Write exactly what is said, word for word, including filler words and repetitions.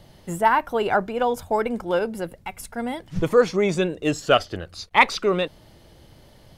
Exactly. Are beetles hoarding globes of excrement? The first reason is sustenance. Excrement